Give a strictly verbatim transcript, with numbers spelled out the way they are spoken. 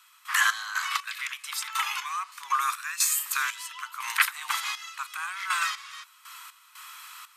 L'apéritif c'est pour moi, pour le reste je sais pas comment on fait, on partage.